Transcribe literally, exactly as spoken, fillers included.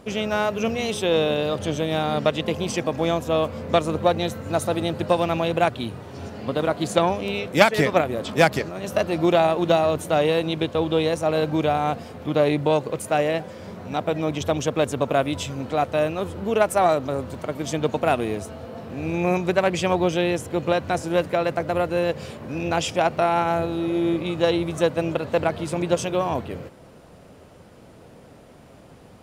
Później na dużo mniejsze obciążenia, bardziej technicznie, pompująco, bardzo dokładnie z nastawieniem typowo na moje braki. Bo te braki są i trzeba je poprawiać. Jakie? No niestety góra, uda odstaje, niby to udo jest, ale góra tutaj bok odstaje. Na pewno gdzieś tam muszę plecy poprawić, klatę, no góra cała praktycznie do poprawy jest. Wydawać mi się mogło, że jest kompletna sylwetka, ale tak naprawdę na świata idę i widzę, ten, te braki są widoczne gołym okiem.